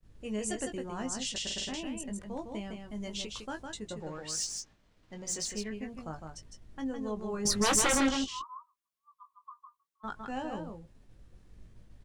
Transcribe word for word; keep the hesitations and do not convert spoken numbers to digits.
Elizabeth Eliza shook the reins and pulled them, and then she clucked to the horse, and Missus Peterkin clucked, and the little boys whistled and not go.